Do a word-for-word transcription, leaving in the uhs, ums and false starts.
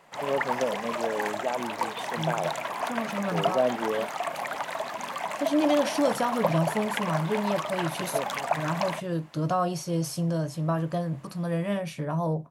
生活成本那个压力就更大了。生活成本我感觉。但是那边的社交会比较丰富嘛，就你也可以去，然后去得到一些新的情报，就跟不同的人认识，然后